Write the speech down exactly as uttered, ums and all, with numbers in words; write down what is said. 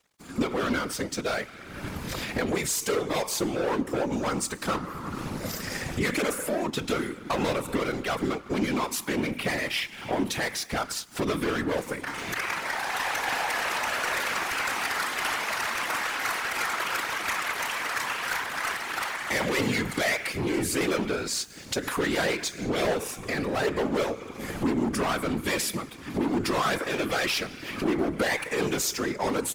that we're announcing today. And we've still got some more important ones to come. You can afford to do a lot of good in government when you're not spending cash on tax cuts for the very wealthy. And when you back New Zealanders to create wealth and labour will, we will drive investment, we will drive innovation, we will back industry on its